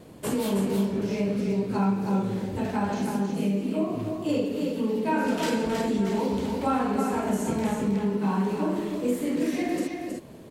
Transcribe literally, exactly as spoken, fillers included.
un progetto sviluppato da calcio sintetico e in caso affermativo, quando è stato assegnato in incarico, e se il progetto